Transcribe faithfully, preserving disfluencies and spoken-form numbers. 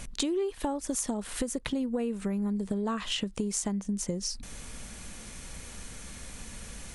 Julie felt herself physically wavering under the lash of these sentences.